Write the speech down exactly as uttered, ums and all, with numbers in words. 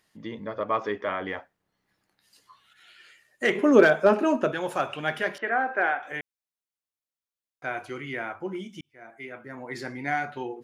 di Database Italia. Ecco, allora, l'altra volta abbiamo fatto una chiacchierata eh, teoria politica e abbiamo esaminato